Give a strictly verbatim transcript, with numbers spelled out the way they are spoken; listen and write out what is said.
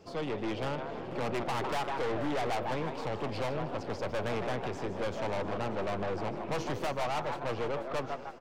Ça, il y a des gens qui ont des pancartes « Oui à la vingt » qui sont toutes jaunes parce que ça fait vingt ans que c'est sur l'ordonnance de leur maison. Moi, je suis favorable à ce projet-là, comme